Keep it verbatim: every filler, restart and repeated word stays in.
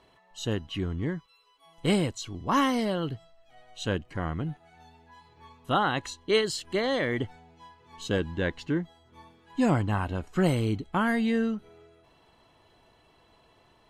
said Junior. "It's wild," said Carmen. "Fox is scared," said Dexter. "You're not afraid, are you?"